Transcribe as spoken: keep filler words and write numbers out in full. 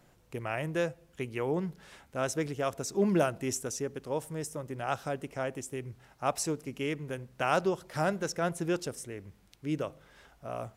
Gemeinde, Region, da es wirklich auch das Umland ist, das hier betroffen ist, und die Nachhaltigkeit ist eben absolut gegeben, denn dadurch kann das ganze Wirtschaftsleben wieder äh,